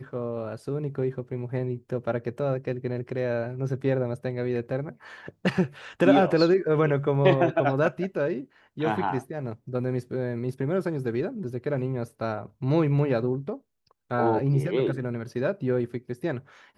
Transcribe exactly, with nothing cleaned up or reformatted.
hijo, a su único hijo primogénito, para que todo aquel que en él crea no se pierda, mas tenga vida eterna. Te lo, ah, te lo Dios. digo, bueno, como, como datito ahí, yo fui Ajá. cristiano, donde mis, eh, mis primeros años de vida, desde que era niño hasta muy, muy adulto, ah, Ok. iniciando casi la universidad, yo ahí fui cristiano.